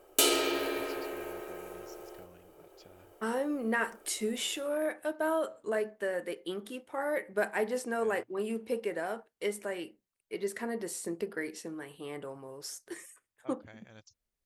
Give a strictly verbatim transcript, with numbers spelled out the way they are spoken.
That's just where my brain is, is going. But uh, I'm not too sure about like the the inky part, but I just know like okay. when you pick it up, it's like it just kind of disintegrates in my hand almost. Okay, and it's